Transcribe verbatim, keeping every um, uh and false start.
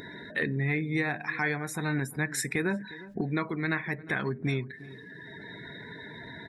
ان هي حاجة مثلا سناكس كده، وبناكل منها حتة او اتنين.